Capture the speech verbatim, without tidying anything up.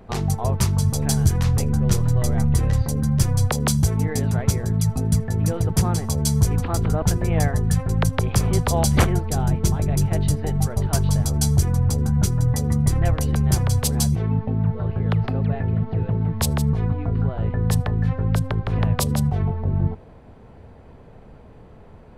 Um, I'll kind of make it go a little slower after this. Here it is right here. He goes to punt it. He punts it up in the air. It hits off his guy. My guy catches it for a touchdown. Never seen that before, have you? Well, here, let's go back into it. You play. Okay.